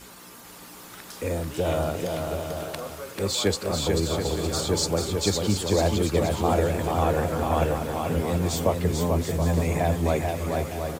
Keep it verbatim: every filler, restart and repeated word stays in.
And uh, uh, it's just unbelievable. It's just like, it just keeps gradually getting hotter and hotter and hotter in this fucking room. And then they have like, like, like,